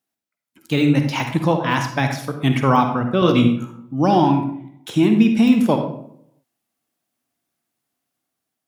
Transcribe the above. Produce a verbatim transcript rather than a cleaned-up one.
Getting the technical aspects for interoperability wrong can be painful.